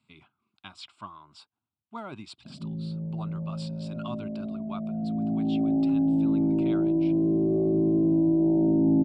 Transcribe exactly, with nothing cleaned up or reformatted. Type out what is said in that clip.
asked Franz. "Where are these pistols, blunderbusses, and other deadly weapons with which you intend filling the carriage?"